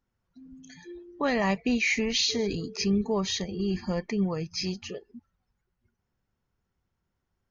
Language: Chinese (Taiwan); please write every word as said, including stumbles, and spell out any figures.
未来必须是以经过审议核定为基准